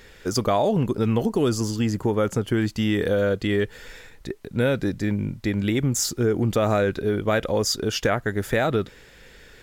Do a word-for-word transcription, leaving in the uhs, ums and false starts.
sogar auch ein, ein noch größeres Risiko, weil es natürlich die, äh, die, die ne, den, den Lebensunterhalt äh, weitaus äh, stärker gefährdet.